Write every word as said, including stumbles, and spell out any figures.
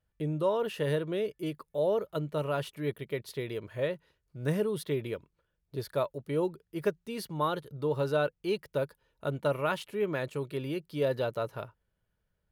इंदौर शहर में एक और अंतर्राष्ट्रीय क्रिकेट स्टेडियम है, नेहरू स्टेडियम, जिसका उपयोग इकतीस मार्च दो हजार एक तक अंतर्राष्ट्रीय मैचों के लिए किया जाता था।